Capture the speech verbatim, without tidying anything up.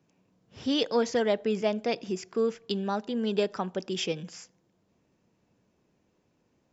he also represented his school in multimedia competitions